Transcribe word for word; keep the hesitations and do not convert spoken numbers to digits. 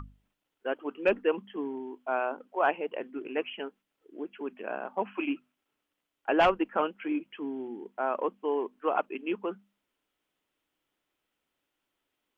that would make them to uh, go ahead and do elections, which would uh, hopefully allow the country to uh, also draw up a new constitution